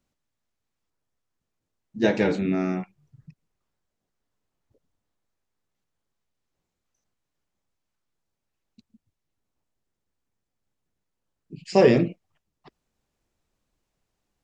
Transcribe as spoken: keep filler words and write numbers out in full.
Ya que es una... Está bien.